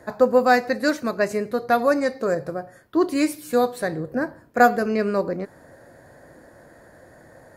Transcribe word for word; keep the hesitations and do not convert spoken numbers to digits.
А то бывает, придешь в магазин, то того нет, то этого. Тут есть все абсолютно. Правда, мне много не...